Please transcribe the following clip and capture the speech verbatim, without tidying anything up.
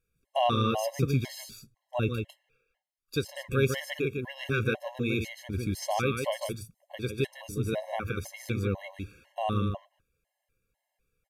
uh, simply just, like, just embrace it, and have that affiliation with the two sides, so I just, I just did listen to that half of the things really, um,